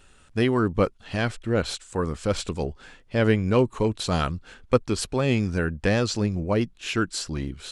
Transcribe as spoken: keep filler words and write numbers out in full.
They were but half-dressed for the festival, having no coats on, but displaying their dazzling white shirt-sleeves.